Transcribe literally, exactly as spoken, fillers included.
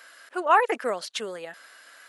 Who are the girls, Julia?